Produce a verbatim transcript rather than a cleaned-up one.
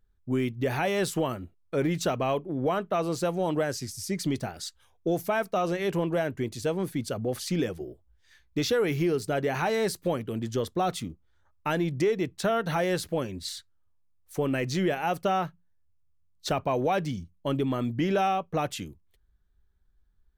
with the highest one reach about one thousand seven hundred sixty-six meters or five thousand eight hundred twenty-seven feet above sea level. The Sherry Hills are the highest point on the Jos Plateau, and it did the third highest points for Nigeria after Chapawadi on the Mambila Plateau.